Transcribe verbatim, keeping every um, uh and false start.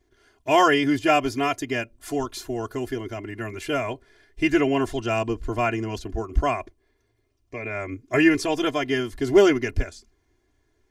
Ari, whose job is not to get forks for Cofield and Company during the show, he did a wonderful job of providing the most important prop. But um, are you insulted if I give – because Willie would get pissed.